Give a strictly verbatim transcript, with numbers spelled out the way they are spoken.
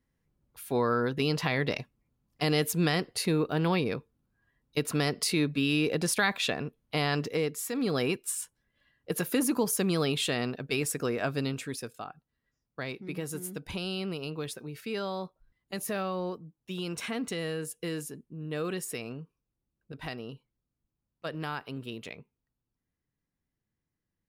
for the entire day. And it's meant to annoy you. It's meant to be a distraction. And it simulates, it's a physical simulation, basically, of an intrusive thought, right? Mm-hmm. Because it's the pain, the anguish that we feel. And so the intent is, is noticing the penny, but not engaging.